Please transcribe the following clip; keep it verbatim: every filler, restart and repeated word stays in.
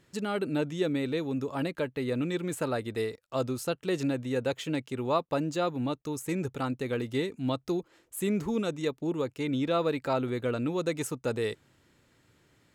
ಪಂಜ್ನಾಡ್ ನದಿಯ ಮೇಲೆ ಒಂದು ಅಣೆಕಟ್ಟೆಯನ್ನು ನಿರ್ಮಿಸಲಾಗಿದೆ, ಅದು ಸಟ್ಲೆಜ್ ನದಿಯ ದಕ್ಷಿಣಕ್ಕಿರುವ ಪಂಜಾಬ್ ಮತ್ತು ಸಿಂಧ್ ಪ್ರಾಂತ್ಯಗಳಿಗೆ ಮತ್ತು ಸಿಂಧೂ ನದಿಯ ಪೂರ್ವಕ್ಕೆ ನೀರಾವರಿ ಕಾಲುವೆಗಳನ್ನು ಒದಗಿಸುತ್ತದೆ.